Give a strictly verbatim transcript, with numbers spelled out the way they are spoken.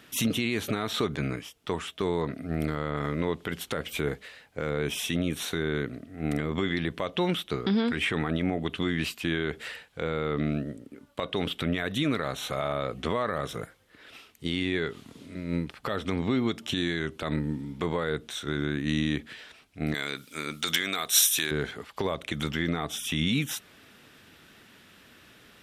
интересная особенность. То, что, ну вот представьте, синицы вывели потомство, угу. причем они могут вывести потомство не один раз, а два раза. И в каждом выводке там бывает и до двенадцати, вкладки до двенадцати яиц.